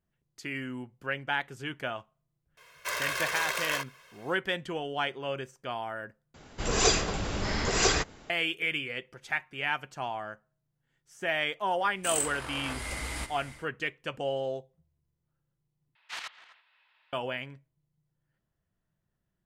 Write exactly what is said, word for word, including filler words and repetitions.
to bring back Zuko. Then to have him rip into a White Lotus guard. Hey, idiot, protect the Avatar. Say, oh, I know where these unpredictable going.